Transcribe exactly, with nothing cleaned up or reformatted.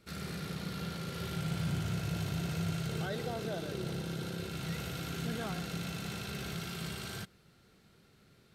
Oil कहाँ से आ रहा है?